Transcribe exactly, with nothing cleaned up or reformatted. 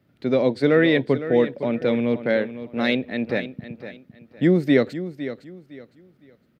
to the auxiliary input port on terminal pair nine and ten. Use the aux